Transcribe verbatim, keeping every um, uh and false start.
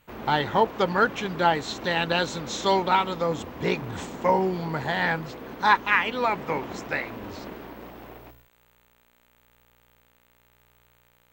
I hope the merchandise stand hasn't sold out of those big foam hands. I love those things.